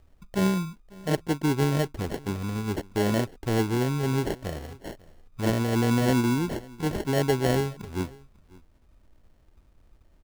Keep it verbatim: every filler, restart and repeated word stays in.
After giving her testimony, his furnace perjuring in his purse, when Eleanor leaves, was led away weak.